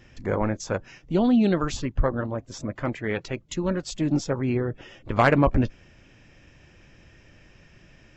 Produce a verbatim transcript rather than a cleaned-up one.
ago, and it's a, the only university program like this in the country. I take two hundred students every year, divide them up into